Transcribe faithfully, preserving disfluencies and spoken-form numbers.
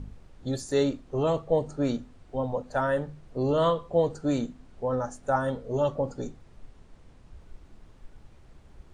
you say rencontrer one more time, rencontrer one last time, rencontrer.